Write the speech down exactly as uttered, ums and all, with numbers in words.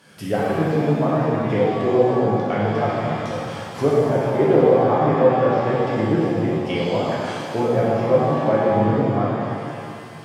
Die Jagd ist ein Mann im Georg und eine Tapete. Kurz nach Edo haben wir das schlechte Gewissen mit Georg und er beschloss sich bei dem jungen Mann